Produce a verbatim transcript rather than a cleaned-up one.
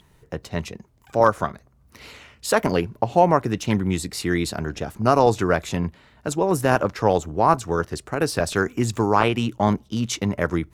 attention. Far from it. Secondly, a hallmark of the chamber music series under Jeff Nuttall's direction, as well as that of Charles Wadsworth, his predecessor, is variety on each and every